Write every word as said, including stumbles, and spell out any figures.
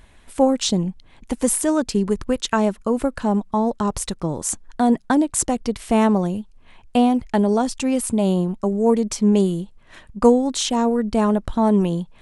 Fortune, the facility with which I have overcome all obstacles, an unexpected family, and an illustrious name awarded to me, gold showered down upon me,